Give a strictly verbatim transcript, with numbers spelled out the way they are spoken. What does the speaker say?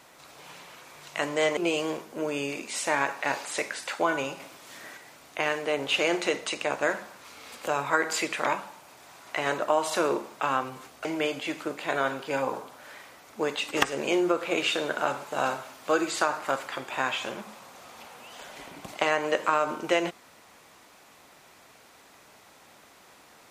And then we sat at six twenty and then chanted together the Heart Sutra, and also um, Enmei-juku Kennan-gyo, which is an invocation of the Bodhisattva of compassion. And um, then